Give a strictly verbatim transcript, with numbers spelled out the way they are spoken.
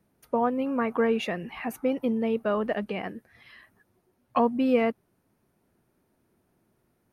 Spawning migration has been enabled again, albeit